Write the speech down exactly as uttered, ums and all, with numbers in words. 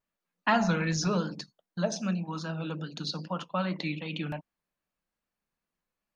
As a result, less money was available to support quality radio networks.